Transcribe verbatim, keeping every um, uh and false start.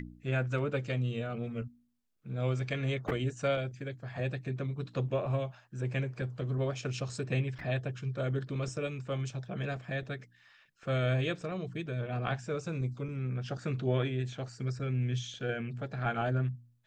هي هتزودك يعني عموما، لو إذا كان هي كويسة تفيدك في حياتك أنت ممكن تطبقها، إذا كانت كانت تجربة وحشة لشخص تاني في حياتك عشان أنت قابلته مثلا فمش هتعملها في حياتك. فهي بصراحة مفيدة، على عكس مثلا إن يكون شخص انطوائي، شخص مثلا مش منفتح على العالم.